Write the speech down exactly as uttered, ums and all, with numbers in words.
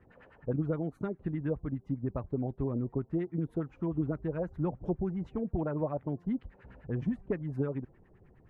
Nous avons cinq leaders politiques départementaux à nos côtés. Une seule chose nous intéresse, leurs propositions pour la Loire-Atlantique. Jusqu'à dix heures,